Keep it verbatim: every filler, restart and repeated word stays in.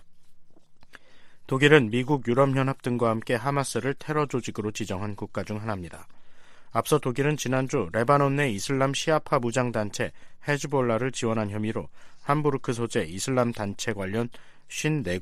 독일은 미국, 유럽연합 등과 함께 하마스를 테러 조직으로 지정한 국가 중 하나입니다. 앞서 독일은 지난주 레바논 내 이슬람 시아파 무장단체 헤즈볼라를 지원한 혐의로 함부르크 소재 이슬람 단체 관련 오십사